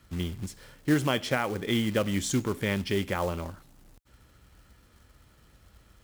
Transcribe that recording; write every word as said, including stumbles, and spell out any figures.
means. Here's my chat with A E W superfan Jake Allenor.